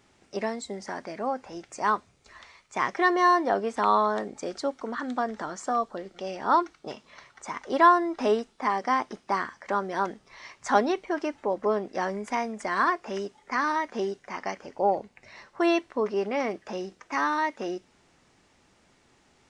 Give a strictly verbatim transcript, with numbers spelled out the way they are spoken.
이런 순서대로 돼 있죠. 자, 그러면 여기서 이제 조금 한 번 더 써 볼게요. 네. 자, 이런 데이터가 있다. 그러면 전입표기법은 연산자 데이터 데이터가 되고, 후입표기는 데이터 데이터